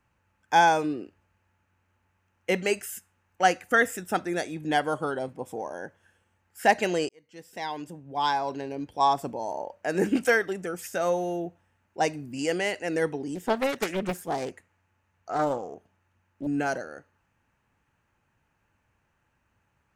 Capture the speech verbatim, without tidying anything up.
Um, it makes, like, first, it's something that you've never heard of before. Secondly, it just sounds wild and implausible. And then thirdly, they're so, like, vehement in their belief of it that you're just like, oh, nutter.